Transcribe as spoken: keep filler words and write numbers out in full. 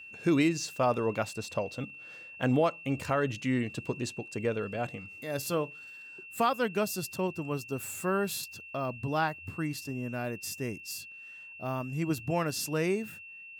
Who is Father Augustus Tolton, and what encouraged you to put this book together about him? Yeah, so Father Augustus Tolton was the first uh, black priest in the United States. Um, he was born a slave,